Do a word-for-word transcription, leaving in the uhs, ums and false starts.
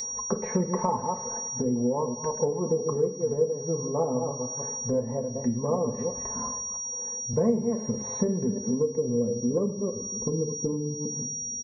through tough, they walked over the great beds of love that had demolished. Banks of cinders looking like lumps of pumice stone